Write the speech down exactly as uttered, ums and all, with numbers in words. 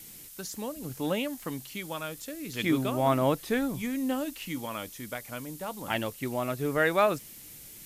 this morning with Liam from Q one oh two. He's a Q one oh two. You know Q one oh two back home in Dublin. I know Q one oh two very well.